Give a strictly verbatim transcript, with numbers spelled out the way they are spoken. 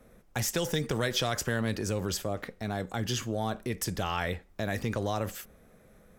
I still think the Right Shaw experiment is over as fuck, and I, I just want it to die. And I think a lot of